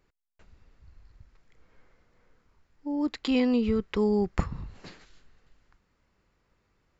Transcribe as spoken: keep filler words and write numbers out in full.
уткин ютуб